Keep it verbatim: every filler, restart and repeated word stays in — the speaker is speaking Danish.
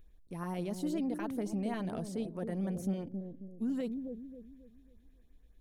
Jeg, jeg synes egentlig, det er ret fascinerende at se, hvordan man sådan udvikler